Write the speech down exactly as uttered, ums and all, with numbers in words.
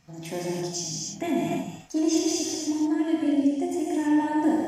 Bunu çözmek için deney gelişmiş ekipmanlarla birlikte tekrarlandı.